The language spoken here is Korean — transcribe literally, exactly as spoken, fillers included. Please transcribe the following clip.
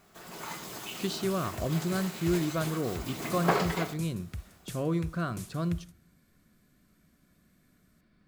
최씨와 엄중한 규율 위반으로 입건 심사 중인 저우융캉 전